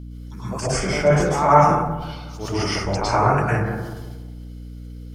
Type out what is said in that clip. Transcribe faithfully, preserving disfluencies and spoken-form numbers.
Ausgeschaltet waren, wurde spontan ein